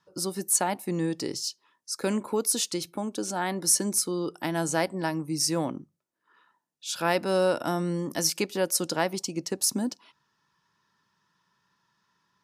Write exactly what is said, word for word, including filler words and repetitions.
so viel Zeit wie nötig. Es können kurze Stichpunkte sein bis hin zu einer seitenlangen Vision. Schreibe, ähm, also ich gebe dir dazu drei wichtige Tipps mit.